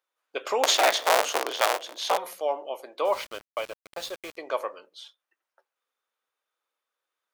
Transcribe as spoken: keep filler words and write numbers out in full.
The process also results in some form of endorsement by the participating governments.